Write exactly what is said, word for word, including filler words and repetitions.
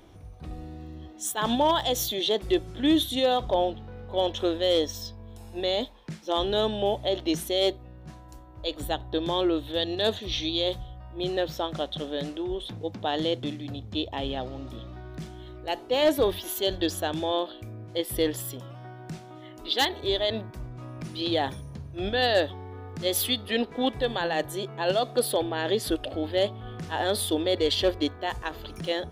Sa mort est sujette de plusieurs controverses, mais en un mot, elle décède exactement le vingt-neuf juillet mille neuf cent quatre-vingt-douze au Palais de l'Unité à Yaoundé. La thèse officielle de sa mort est celle-ci. Jeanne-Irène Biya meurt des suites d'une courte maladie alors que son mari se trouvait à un sommet des chefs d'État africains